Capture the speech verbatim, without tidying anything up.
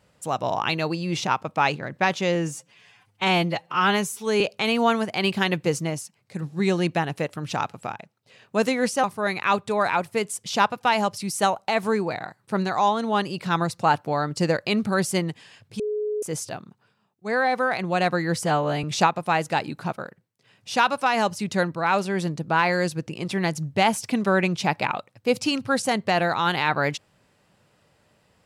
level. I know we use Shopify here at Betches. And honestly, anyone with any kind of business could really benefit from Shopify. Whether you're offering outdoor outfits, Shopify helps you sell everywhere, from their all-in-one e-commerce platform to their in-person P system. Wherever and whatever you're selling, Shopify's got you covered. Shopify helps you turn browsers into buyers with the internet's best converting checkout, fifteen percent better on average.